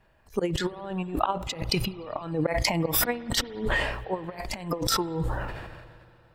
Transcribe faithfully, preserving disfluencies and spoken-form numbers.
Select drawing a new object if you are on the rectangle frame tool or rectangle tool,